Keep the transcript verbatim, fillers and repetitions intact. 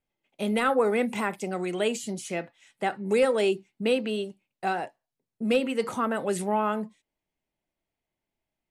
And now we're impacting a relationship that really maybe, uh, maybe the comment was wrong.